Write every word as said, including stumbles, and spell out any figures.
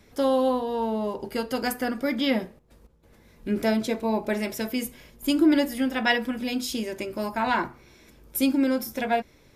tô, o que eu tô gastando por dia. Então, tipo, por exemplo, se eu fiz cinco minutos de um trabalho para um cliente X, eu tenho que colocar lá. cinco minutos de trabalho